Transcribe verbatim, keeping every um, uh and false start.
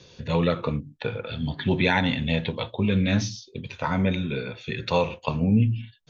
الدولة كنت مطلوب يعني ان هي تبقى كل الناس بتتعامل في اطار قانوني